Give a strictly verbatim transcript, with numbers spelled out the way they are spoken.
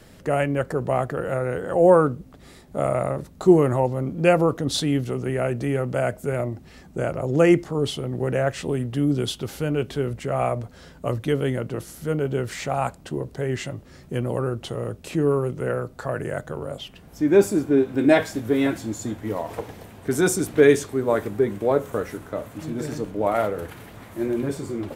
Guy Knickerbocker uh, or uh, Couenhoven never conceived of the idea back then that a layperson would actually do this definitive job of giving a definitive shock to a patient in order to cure their cardiac arrest. See, this is the, the next advance in C P R, because this is basically like a big blood pressure cuff. You see, this is a bladder, and then this is an